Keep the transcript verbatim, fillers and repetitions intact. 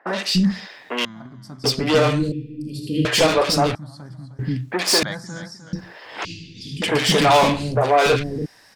Nichts. Dass wir geschaut was ein bisschen genau, da war